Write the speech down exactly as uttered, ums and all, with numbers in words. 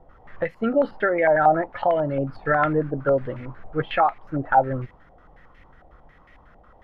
A single-story Ionic colonnade surrounded the building, with shops and taverns.